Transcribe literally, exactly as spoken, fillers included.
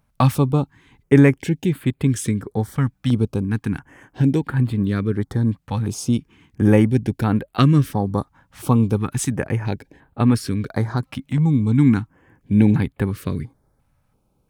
ꯑꯐꯕ ꯏꯂꯦꯛꯇ꯭ꯔꯤꯛꯀꯤ ꯐꯤꯇꯤꯡꯁꯤꯡ ꯑꯣꯐꯔ ꯄꯤꯕꯇ ꯅꯠꯇꯅ ꯍꯟꯗꯣꯛ-ꯍꯟꯖꯤꯟ ꯌꯥꯕ ꯔꯤꯇꯔꯟ ꯄꯣꯂꯤꯁꯤ ꯂꯩꯕ ꯗꯨꯀꯥꯟ ꯑꯃ ꯐꯥꯎꯕ ꯐꯪꯗꯕ ꯑꯁꯤꯗ ꯑꯩꯍꯥꯛ ꯑꯃꯁꯨꯡ ꯑꯩꯍꯥꯛꯀꯤ ꯏꯃꯨꯡ-ꯃꯅꯨꯡꯅ ꯅꯨꯡꯉꯥꯏꯇꯕ ꯐꯥꯎꯏ ꯫